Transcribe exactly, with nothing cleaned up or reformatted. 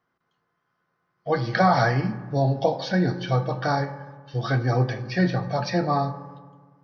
我而家喺旺角西洋菜北街，附近有停車場泊車嗎